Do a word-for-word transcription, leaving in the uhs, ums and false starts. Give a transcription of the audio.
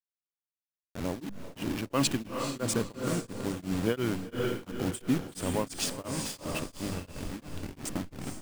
Alors oui, je, je pense que là, c'est pour une nouvelle à continuer, pour savoir ce qui se passe.